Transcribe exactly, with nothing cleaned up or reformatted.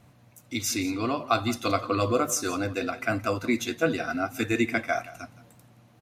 Il singolo ha visto la collaborazione della cantautrice italiana Federica Carta.